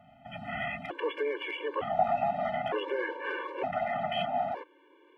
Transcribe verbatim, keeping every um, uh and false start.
Просто нет, Чечня подтверждает.